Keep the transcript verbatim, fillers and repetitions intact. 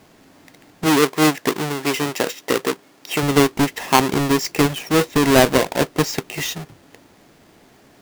We agree with the immigration judge that the cumulative harm in this case rose to the level of persecution.